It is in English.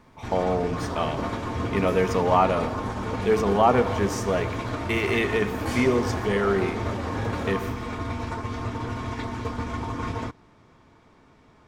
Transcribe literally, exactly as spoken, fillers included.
homes, um, you know, there's a lot of there's a lot of just like it, it, it feels very if